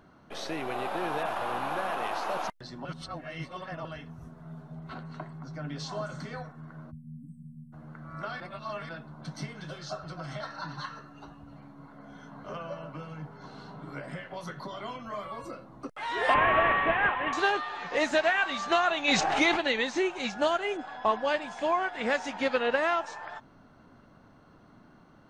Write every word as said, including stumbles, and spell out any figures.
You see, when you do that, I mean, that is, that's... There's going to be a slight appeal. No, they're going to pretend to do something to the hat. Oh, Billy. The hat wasn't quite on right, was it? Oh, that's out, isn't it? Is it out? He's nodding. He's given him, is he? He's nodding. I'm waiting for it. Has he given it out?